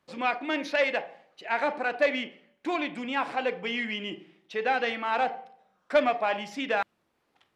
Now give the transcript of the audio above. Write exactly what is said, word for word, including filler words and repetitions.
ځواکمن شی ده چې هغه پرته وي ټولې دنیا خلک به یې ویني چې دا د امارت کومه پالیسي ده